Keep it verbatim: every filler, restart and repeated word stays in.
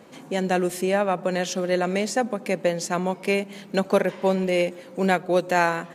Y Andalucía va a poner sobre la mesa pues que pensamos que nos corresponde una cuota